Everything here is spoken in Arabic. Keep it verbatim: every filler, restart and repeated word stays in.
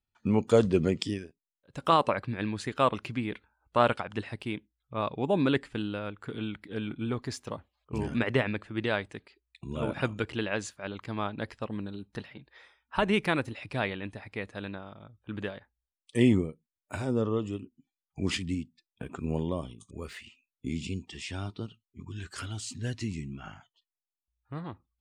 المقدمة كذا. تقاطعك مع الموسيقار الكبير طارق عبد الحكيم وضم لك في اللوكسترا ومع دعمك في بدايتك وحبك للعزف على الكمان أكثر من التلحين. هذه كانت الحكاية اللي أنت حكيتها لنا في البداية. أيوة، هذا الرجل هو شديد لكن والله وفي. يجي أنت شاطر يقول لك خلاص لا تجي المعهد. آه.